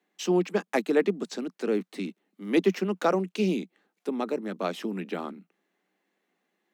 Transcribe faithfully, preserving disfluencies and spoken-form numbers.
سوٗنچ مےٚ اکہِ لٹہِ بہٕ ژھٕنہٕ ترٲوتھٕے، مےٚ تہِ چھُنہٕ کرُن کِہِنۍ تہٕ مگر مےٚ باسیوو نہٕ جان۔